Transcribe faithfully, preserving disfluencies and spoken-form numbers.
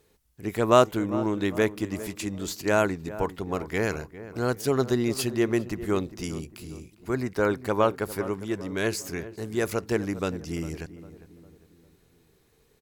ricavato in uno dei vecchi edifici industriali di Porto Marghera, nella zona degli insediamenti più antichi, quelli tra il cavalcaferrovia di Mestre e via Fratelli Bandiera.